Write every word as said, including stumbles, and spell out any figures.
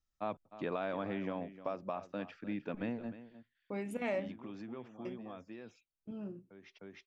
Ah, porque lá é uma região que faz bastante frio também, né? Pois E, é. inclusive eu fui uma vez, Hum. eu